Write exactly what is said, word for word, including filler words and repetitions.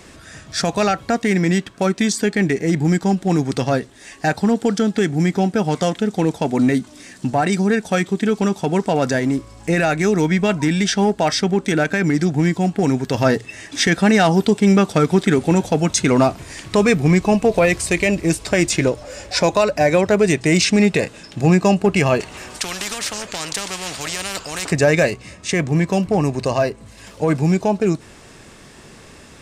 সকাল আটটা তিন মিনিট পঁয়ত্রিশ সেকেন্ডে এই ভূমিকম্প অনুভূত হয়। এখনও পর্যন্ত এই ভূমিকম্পে হতাহতের কোনো খবর নেই। বাড়িঘরের ক্ষয়ক্ষতিরও কোনো খবর পাওয়া যায়নি। এর আগেও রবিবার দিল্লি সহ পার্শ্ববর্তী এলাকায় মৃদু ভূমিকম্প অনুভূত হয়। সেখানে আহত কিংবা ক্ষয়ক্ষতিরও কোনো খবর ছিল না। তবে ভূমিকম্প কয়েক সেকেন্ড স্থায়ী ছিল। সকাল এগারোটা বেজে তেইশ মিনিটে ভূমিকম্পটি হয়। চণ্ডীগড় সহ পাঞ্জাব এবং হরিয়ানার অনেক জায়গায় সে ভূমিকম্প অনুভূত হয়। ওই ভূমিকম্পের